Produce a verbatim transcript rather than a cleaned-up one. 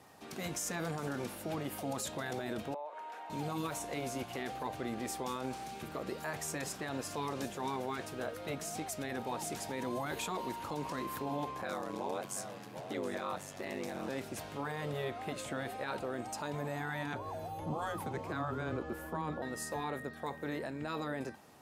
Big seven hundred forty-four square metre block. Nice easy care property, this one. You've got the access down the side of the driveway to that big six metre by six metre workshop with concrete floor, power and lights. Here we are standing underneath this brand new pitched roof outdoor entertainment area. Room for the caravan at the front, on the side of the property, another entertainment